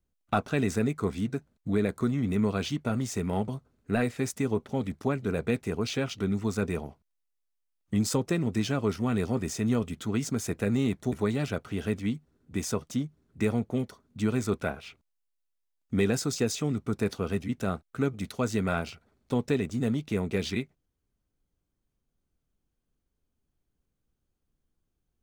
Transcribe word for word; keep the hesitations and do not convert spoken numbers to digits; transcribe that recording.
Après les années Covid, où elle a connu une hémorragie parmi ses membres, l'A F S T reprend du poil de la bête et recherche de nouveaux adhérents. Une centaine ont déjà rejoint les rangs des seniors du tourisme cette année et pour voyages à prix réduit, des sorties, des rencontres, du réseautage. Mais l'association ne peut être réduite à un « club du troisième âge », tant elle est dynamique et engagée,